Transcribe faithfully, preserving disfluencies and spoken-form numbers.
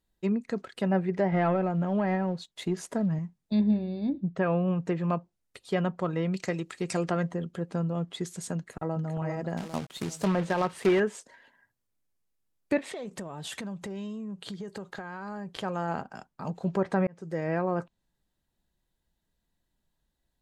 polêmica, porque na vida real ela não é autista, né? Uhum. Então teve uma pequena polêmica ali, porque que ela estava interpretando um autista, sendo que ela não era autista, mas ela fez perfeito. Eu acho que não tem o que retocar, que ela, o comportamento dela, ela